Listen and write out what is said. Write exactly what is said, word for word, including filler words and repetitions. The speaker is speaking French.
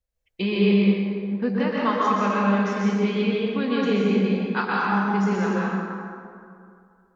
Et peut-être un psychologue, même si c'était, peut les aider à affronter cela.